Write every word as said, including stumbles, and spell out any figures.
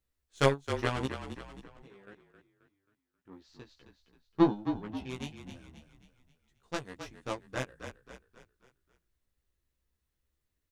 So Johnny prepared to his sister, who, when she had eaten them, declared she felt better.